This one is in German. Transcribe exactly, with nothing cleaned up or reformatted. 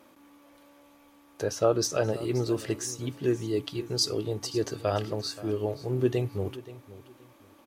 Deshalb ist eine ebenso flexible wie ergebnisorientierte Verhandlungsführung unbedingt notwendig.